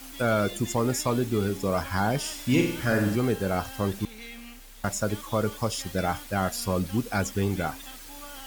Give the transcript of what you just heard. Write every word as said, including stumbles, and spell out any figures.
طوفان سال دو هزار و هشت یک پنجم درختان که درصد کار کاشت درخت در سال بود از بین رفت.